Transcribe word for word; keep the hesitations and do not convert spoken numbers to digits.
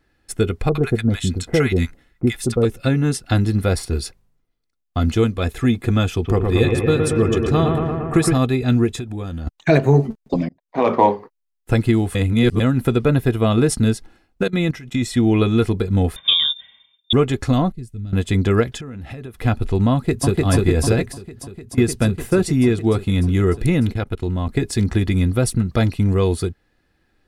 so that a public admission to trading gives to both owners and investors. I'm joined by three commercial property experts, Roger Clark, Chris Hardy and Richard Werner. Hello, Paul. Hello, Paul. Thank you all for being here, and for the benefit of our listeners, let me introduce you all a little bit more. Roger Clark is the Managing Director and Head of Capital Markets at I P S X. He has spent thirty years working in European capital markets, including investment banking roles at